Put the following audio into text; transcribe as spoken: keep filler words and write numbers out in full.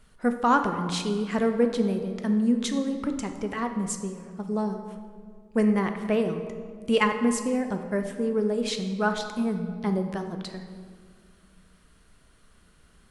Her father and she had originated a mutually protective atmosphere of love. When that failed, the atmosphere of earthly relation rushed in and enveloped her.